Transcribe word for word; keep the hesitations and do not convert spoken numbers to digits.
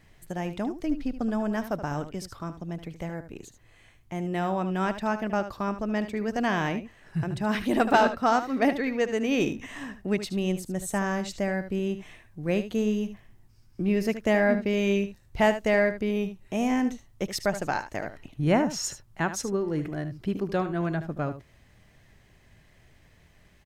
that I don't think people know enough about is complementary therapies. And no, I'm not talking about complementary with an I. I'm talking about complementary with an E, which means massage therapy, Reiki, music therapy, pet therapy, and expressive art therapy. Yes, absolutely, Lynn. People don't know enough about